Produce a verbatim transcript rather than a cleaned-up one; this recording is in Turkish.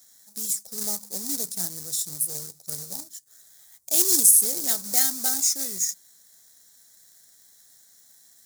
bir iş kurmak, onun da kendi başına zorlukları var. En iyisi ya ben ben şöyle düşünüyorum.